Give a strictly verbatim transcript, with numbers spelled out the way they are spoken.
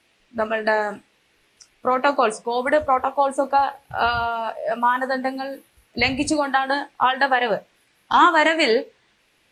നമ്മളുടെ protocols Covid protocols ഒക്കെ മാനദണ്ഡങ്ങൾ ലംഘിച്ചുകൊണ്ടാണ് ആളുടെ വരവ്. ആ വരവിൽ